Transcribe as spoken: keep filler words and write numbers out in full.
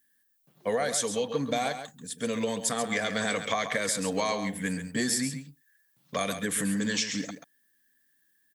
All right, so welcome back. It's been a long time. We haven't had a podcast in a while. We've been busy. A lot of different ministry